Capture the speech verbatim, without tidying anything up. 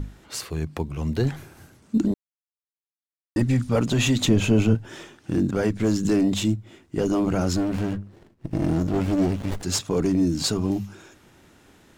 swoje poglądy? Najpierw bardzo się cieszę, że dwaj prezydenci jadą razem, że odłożyli jakieś te spory między sobą.